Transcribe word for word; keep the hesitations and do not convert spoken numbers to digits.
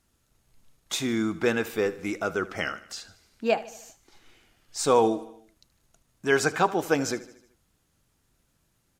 to benefit the other parent. Yes. So there's a couple things that